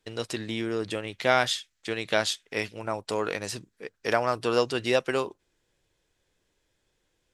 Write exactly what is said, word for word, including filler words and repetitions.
Leyendo este libro de Johnny Cash. Johnny Cash es un autor, en ese, era un autor de autoayuda, pero